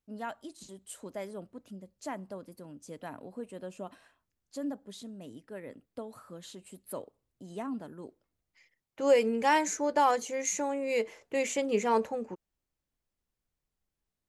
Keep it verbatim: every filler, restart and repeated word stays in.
你要一直处在这种不停的战斗的这种阶段，我会觉得说，真的不是每一个人都合适去走一样的路。对，你刚才说到，其实生育对身体上的痛苦。